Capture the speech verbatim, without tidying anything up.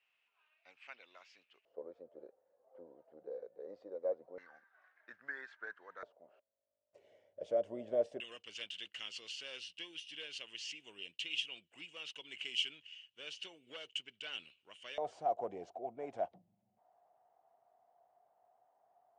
and find a lasting solution to the to, to the, the incident that's going on. It may spread to other schools. Ashanti Regional Student Representative Council says though students have received orientation on grievance communication, there's still work to be done. Raphael Sarkodie is coordinator.